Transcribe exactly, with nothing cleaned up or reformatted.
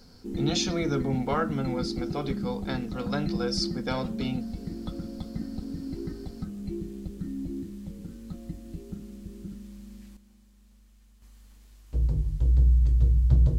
Initially, the bombardment was methodical and relentless without being